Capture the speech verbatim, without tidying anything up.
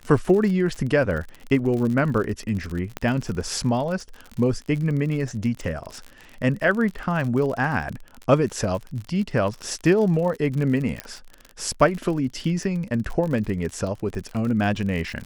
For forty years together, it will remember its injury down to the smallest, most ignominious details, and every time will add, of itself, details still more ignominious, spitefully teasing and tormenting itself with its own imagination.